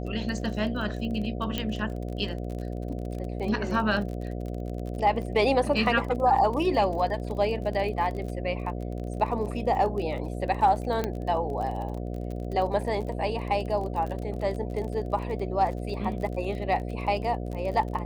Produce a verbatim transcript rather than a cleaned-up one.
تقول لي احنا لسه دافعين له ألفين جنيه ببجي مش عارفه ايه ده. ألفين لا جنيه صعبه قوي. لا بس بقالي مثلا حاجة يضرب حلوة قوي لو ولد صغير بدأ يتعلم سباحة. السباحة مفيدة قوي، يعني السباحة أصلا لو لو مثلا انت في اي حاجة وتعرضت انت لازم تنزل بحر دلوقتي، حد هيغرق في حاجة، فهي لا